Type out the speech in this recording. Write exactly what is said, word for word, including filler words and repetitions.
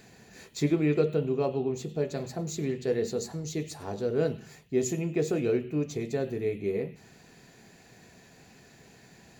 지금 읽었던 누가복음 십팔 장 삼십일 절에서 삼십사 절은 예수님께서 열두 제자들에게